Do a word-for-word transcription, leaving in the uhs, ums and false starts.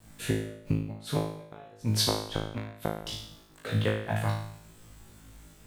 für so zu könnt ihr einfach